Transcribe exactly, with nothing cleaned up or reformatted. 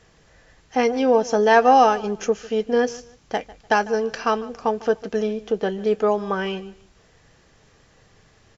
and it was a level of intrusiveness that doesn't come comfortably to the liberal mind